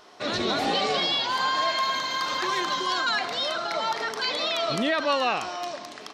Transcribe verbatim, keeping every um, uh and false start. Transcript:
Не было!